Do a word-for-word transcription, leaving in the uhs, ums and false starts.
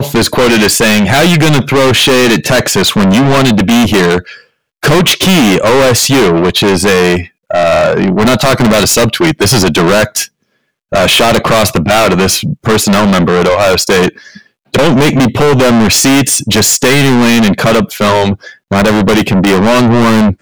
is quoted as saying, "How are you going to throw shade at Texas when you wanted to be here? Coach Key, O S U," which is a, uh, we're not talking about a subtweet. This is a direct uh, shot across the bow to this personnel member at Ohio State. "Don't make me pull them receipts. Just stay in your lane and cut up film. Not everybody can be a Longhorn.